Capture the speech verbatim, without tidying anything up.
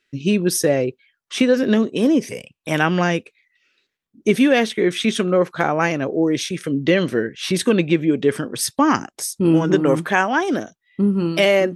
he would say, she doesn't know anything. And I'm like, if you ask her if she's from North Carolina or is she from Denver, she's going to give you a different response mm-hmm. on the North Carolina. Mm-hmm. And